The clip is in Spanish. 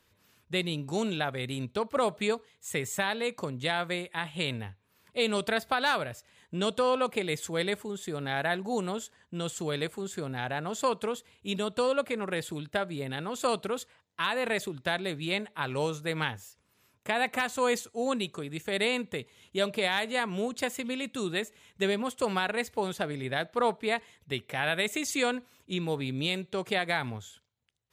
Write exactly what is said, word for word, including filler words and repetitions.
De ningún laberinto propio se sale con llave ajena. En otras palabras, no todo lo que les suele funcionar a algunos nos suele funcionar a nosotros y no todo lo que nos resulta bien a nosotros ha de resultarle bien a los demás. Cada caso es único y diferente y aunque haya muchas similitudes, debemos tomar responsabilidad propia de cada decisión y movimiento que hagamos.